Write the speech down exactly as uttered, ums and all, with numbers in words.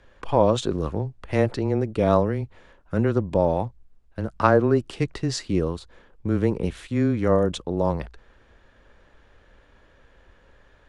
paused a little, panting in the gallery under the ball, and idly kicked his heels, moving a few yards along it.